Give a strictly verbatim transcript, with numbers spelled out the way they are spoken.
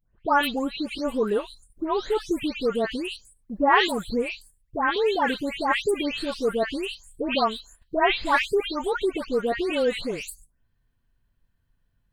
তার বৈচিত্র্য হল চৌষট্টিটি প্রজাতি, যার মধ্যে তামিলনাড়ুতে চারটি দেশীয় প্রজাতি এবং প্রায় ষাটটি প্রবর্তিত প্রজাতি রয়েছে।